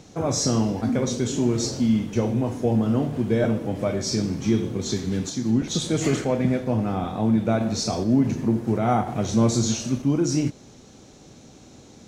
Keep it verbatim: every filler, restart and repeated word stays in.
Em relação àquelas pessoas que de alguma forma não puderam comparecer no dia do procedimento cirúrgico, essas pessoas podem retornar à unidade de saúde, procurar as nossas estruturas e